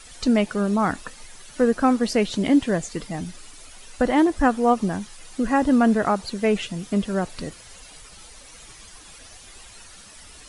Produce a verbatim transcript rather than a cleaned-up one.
to make a remark, for the conversation interested him, but Anna Pavlovna, who had him under observation, interrupted.